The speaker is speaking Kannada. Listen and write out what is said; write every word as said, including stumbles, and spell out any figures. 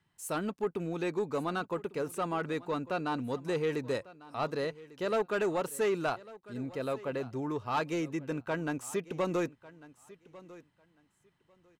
ಸಣ್ಪುಟ್ ಮೂಲೆಗೂ ಗಮನ ಕೊಟ್ಟು ಕೆಲ್ಸ ಮಾಡ್ಬೇಕು ಅಂತ ನಾನ್ ಮೊದ್ಲೇ ಹೇಳಿದ್ದೆ, ಆದ್ರೆ ಕೆಲವ್ ಕಡೆ ವರ್ಸೇ ಇಲ್ಲ. ಇನ್ ಕೆಲವ್ ಕಡೆ ಧೂಳು ಹಾಗೇ ಇದ್ದಿದ್ದನ್ ಕಂಡ್ ನಂಗ್ ಸಿಟ್ ಬಂದೋಯ್ತ್.